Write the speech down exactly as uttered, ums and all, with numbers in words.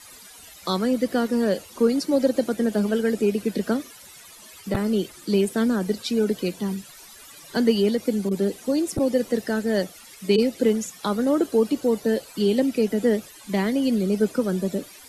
அவன் எதுக்காக குயின்ஸ் மோதிரத்தை பத்தின தகவல்களை தேடிக்கிட்டு இருக்கான்? டேனி லேசான அதிர்ச்சியோடு கேட்டான். அந்த ஏலத்தின் போது குயின்ஸ் மோதிரத்திற்காக தேவ் பிரின்ஸ் அவனோடு போட்டி போட்டு ஏலம் கேட்டது டேனியின் நினைவுக்கு வந்தது.